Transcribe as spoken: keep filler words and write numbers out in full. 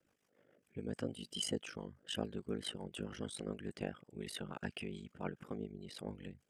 Le matin du dix-sept juin, Charles de Gaulle se rend d'urgence en Angleterre, où il sera accueilli par le Premier ministre anglais.